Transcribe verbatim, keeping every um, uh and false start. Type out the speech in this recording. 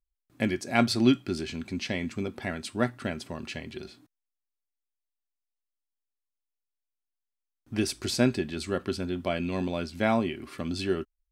and its absolute position can change when the parent's rect transform changes. This percentage is represented by a normalized value from zero